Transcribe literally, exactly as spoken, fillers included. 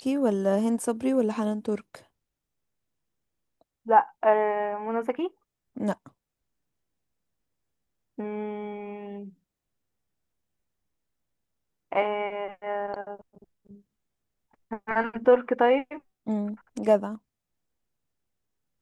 زكي ولا هند صبري ولا حنان ترك؟ لا، آه منى زكي. لا. مم، آه حنان ترك طيب. امم جدع.